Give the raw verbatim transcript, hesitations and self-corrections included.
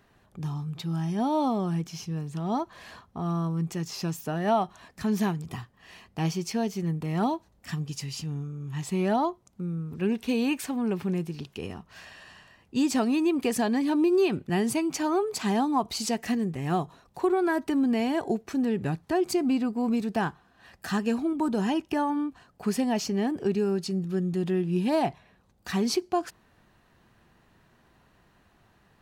너무 좋아요 해주시면서 어, 문자 주셨어요. 감사합니다. 날씨 추워지는데요. 감기 조심하세요. 음, 롤케이크 선물로 보내드릴게요. 이정희님께서는 현미님, 난생 처음 자영업 시작하는데요. 코로나 때문에 오픈을 몇 달째 미루고 미루다 가게 홍보도 할 겸 고생하시는 의료진분들을 위해 간식 박스